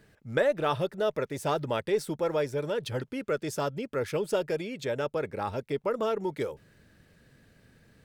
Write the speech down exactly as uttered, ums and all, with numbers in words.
મેં ગ્રાહકના પ્રતિસાદ માટે સુપરવાઈઝરના ઝડપી પ્રતિસાદની પ્રશંસા કરી જેના પર ગ્રાહકે પણ ભાર મૂક્યો.